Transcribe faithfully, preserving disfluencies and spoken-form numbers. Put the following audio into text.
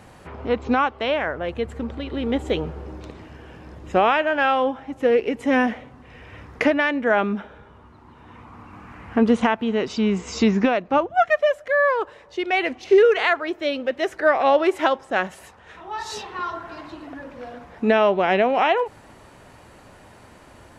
It's not there, like it's completely missing. So I don't know, it's a, it's a conundrum. I'm just happy that she's, she's good. But look at this girl. She may have chewed everything, but this girl always helps us. I want to see how good she can hurt though. No, I don't, I don't.